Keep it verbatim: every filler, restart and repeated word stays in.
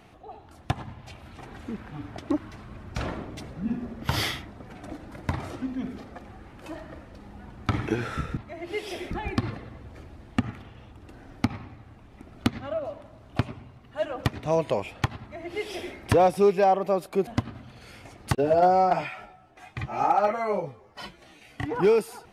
Тавал тавал. За сүүлийн арван таван секунд. За. Арав. Ёс.